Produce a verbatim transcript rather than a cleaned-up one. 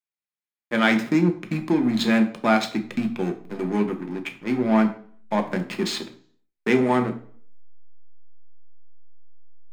And I think people resent plastic people in the world of religion. They want authenticity. They want